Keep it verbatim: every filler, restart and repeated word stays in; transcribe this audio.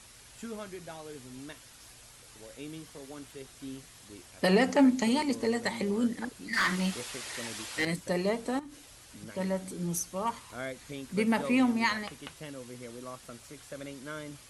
two hundred dollars max. We're aiming for one fifty. ثلاثة متهيألي ثلاثة حلوين يعني ثلاثة ثلاث مصباح بما فيهم يعني